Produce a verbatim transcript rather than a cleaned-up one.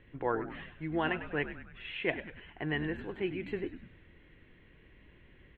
board, you want to click Ship, and then this will take you to the